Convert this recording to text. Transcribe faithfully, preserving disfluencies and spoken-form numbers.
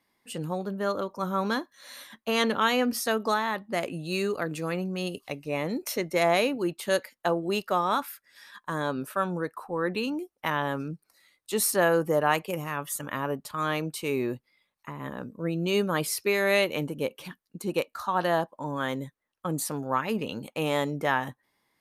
in Holdenville, Oklahoma. And I am so glad that you are joining me again today. We took a week off um, from recording um, just so that I could have some added time to um, renew my spirit and to get ca- to get caught up on on some writing. And uh,